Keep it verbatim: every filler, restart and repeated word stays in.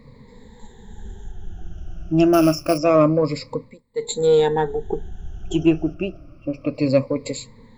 Мне мама сказала, можешь купить, точнее я могу куп- тебе купить все, что ты захочешь.